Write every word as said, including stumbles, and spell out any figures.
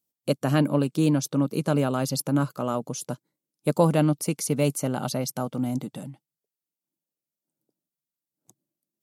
että hän oli kiinnostunut italialaisesta nahkalaukusta ja kohdannut siksi veitsellä aseistautuneen tytön.